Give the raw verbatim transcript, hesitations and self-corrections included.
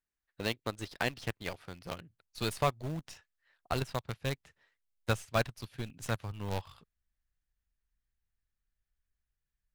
Da denkt man sich, eigentlich hätten die aufhören sollen. So, es war gut, alles war perfekt. Das weiterzuführen ist einfach nur noch